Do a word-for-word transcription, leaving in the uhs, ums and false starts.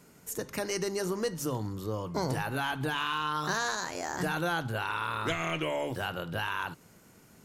Das kann er denn ja so mitsummen, so oh. da da da. Ah, ja. Da da da. Ja, doch. Da da da.